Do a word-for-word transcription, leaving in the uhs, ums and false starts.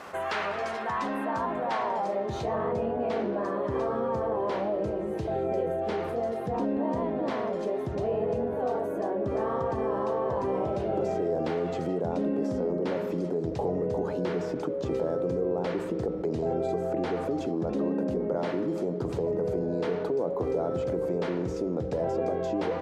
Lights are bright, shining in my eyes. This keeps us up at night, just waiting for sunrise. Passei a noite virado pensando na vida, em como é corrida. Se tu tiver do meu lado, fica bem menos sofrida. Ventilador tá quebrado e o vento vem da avenida. Tô acordado escrevendo em cima dessa batida.